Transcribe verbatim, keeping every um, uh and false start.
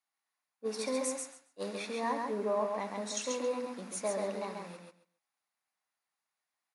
features Asia, Europe and Australia in several languages.